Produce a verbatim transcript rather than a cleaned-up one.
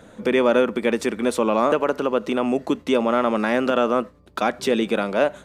பெரிய வரவேற்பு கிடைச்சிருக்குன்னு சொல்லலாம். இந்த படத்தில் பார்த்தீங்கன்னா மூக்குத்தி அம்மனா நம்ம நயன்தாரா தான் காட்சி அளிக்கிறாங்க.